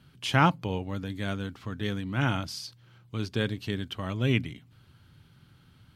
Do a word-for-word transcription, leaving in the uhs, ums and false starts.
chapel where they gathered for daily mass was dedicated to Our Lady.